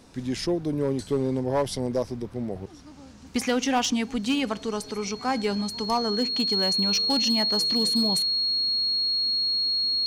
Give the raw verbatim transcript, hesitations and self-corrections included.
Підійшов до нього, ніхто не намагався надати допомогу. Після вчорашньої події в Артура Сторожука діагностували легкі тілесні ушкодження та струс мозку.